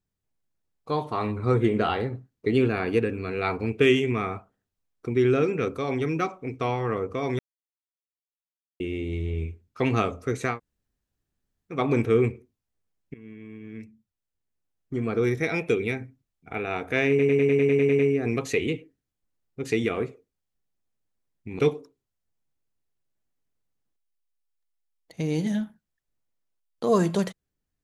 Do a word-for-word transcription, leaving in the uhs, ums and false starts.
có phần hơi hiện đại á. Kiểu như là gia đình mà làm công ty mà công ty lớn rồi có ông giám đốc ông to rồi có ông thì không hợp hay sao, nó vẫn bình thường. Ừm, nhưng mà tôi thấy ấn tượng nha, à, là cái anh bác sĩ bác sĩ giỏi tốt. Thế nhá. Tôi tôi